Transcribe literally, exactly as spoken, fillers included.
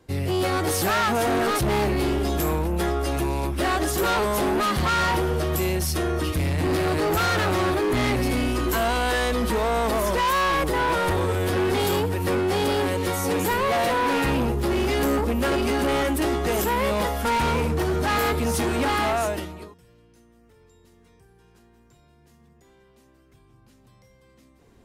You're the spark to my berry. No more. You're the smoke to my heart. This can't. You're the one I wanna marry. I'm yours. Spread the word for me, for me. Since I like me, for you, open up your hands and then you're free. Look into your heart and you.